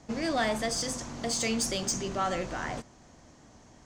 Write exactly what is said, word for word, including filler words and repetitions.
I realize that's just a strange thing to be bothered by.